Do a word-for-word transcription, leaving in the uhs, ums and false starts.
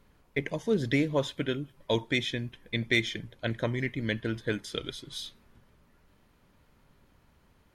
It offers day hospital, outpatient, inpatient and community mental health services.